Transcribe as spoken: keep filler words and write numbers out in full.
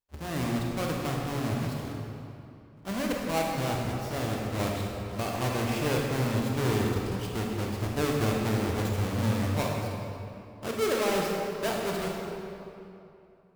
Playing is part of my hobbies. I heard a podcast that Silent Watch about how they share family stories of their street trips to hold their family history in their hearts. I realized that was